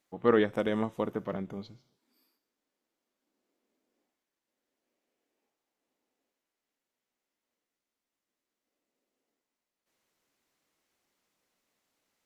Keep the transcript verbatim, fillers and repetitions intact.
Oh, pero ya estaría más fuerte para entonces.